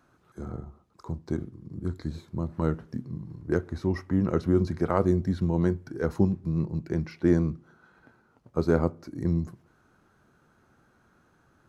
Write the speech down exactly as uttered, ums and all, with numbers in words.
Er konnte wirklich manchmal die Werke so spielen, als würden sie gerade in diesem Moment erfunden und entstehen. Also er hat im